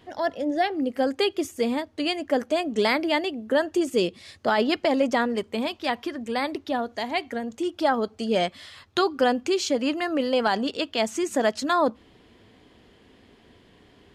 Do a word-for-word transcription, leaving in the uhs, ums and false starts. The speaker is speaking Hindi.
और एंजाइम निकलते किससे हैं? तो ये निकलते हैं ग्लैंड यानी ग्रंथि से। तो आइए पहले जान लेते हैं कि आखिर ग्लैंड क्या होता है, ग्रंथि क्या होती है। तो ग्रंथि शरीर में मिलने वाली एक ऐसी संरचना होती